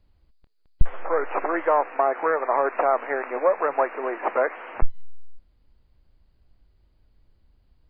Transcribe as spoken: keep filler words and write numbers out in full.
Approach three Golf Mike, we're having a hard time hearing you. What runway can we expect?